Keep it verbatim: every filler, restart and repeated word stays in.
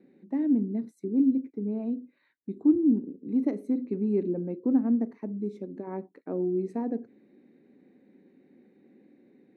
الدعم النفسي والاجتماعي بيكون ليه تأثير كبير لمّا يكون عندك حد يشجعك أو يساعدك